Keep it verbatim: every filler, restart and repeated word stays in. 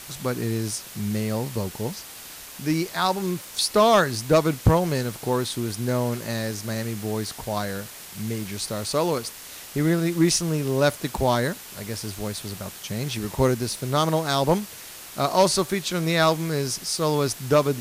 but it is male vocals. The album stars David Perlman, of course, who is known as Miami Boys Choir major star soloist. He really recently left the choir. I guess his voice was about to change. He recorded this phenomenal album. Uh, also featured on the album is soloist David